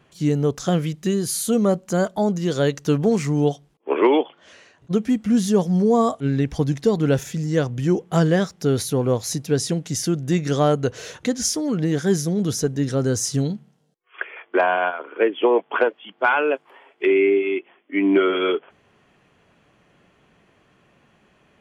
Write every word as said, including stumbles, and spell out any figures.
qui est notre invité ce matin en direct. Bonjour. Bonjour. Depuis plusieurs mois, les producteurs de la filière bio alertent sur leur situation qui se dégrade. Quelles sont les raisons de cette dégradation ? La raison principale est une